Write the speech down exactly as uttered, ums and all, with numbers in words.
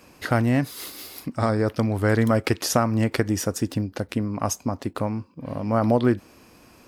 dýchanie. A ja tomu verím, aj keď sám niekedy sa cítim takým astmatikom. Moja modlitba